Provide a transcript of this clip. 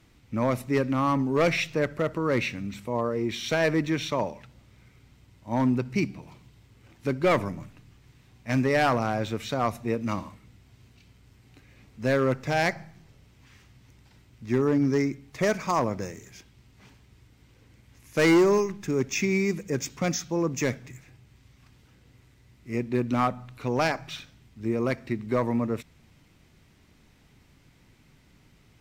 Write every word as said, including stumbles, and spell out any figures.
North Vietnam rushed their preparations for a savage assault on the people, the government, and the allies of South Vietnam. Their attack during the Tet holidays failed to achieve its principal objective. It did not collapse the elected government of